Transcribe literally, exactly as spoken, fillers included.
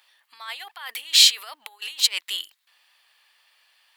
मायोपाधी शिव बोली जैती।